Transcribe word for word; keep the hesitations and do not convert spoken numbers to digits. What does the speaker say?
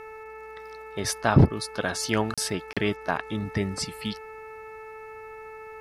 Esta frustración secreta intensifica